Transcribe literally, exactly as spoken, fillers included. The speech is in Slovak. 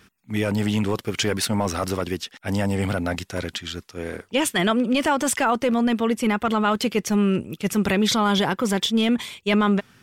ja nevidím dôvod, prečo ja by som mal zhadzovať, veď ani ja neviem hrať na gitare, čiže to je... Jasné, no mne tá otázka o tej modnej polícii napadla v aute, keď som, keď som premýšľala, že ako začnem. Ja mám